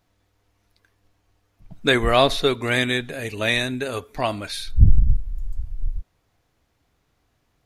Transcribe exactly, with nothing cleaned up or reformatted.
They were also granted a Land of Promise.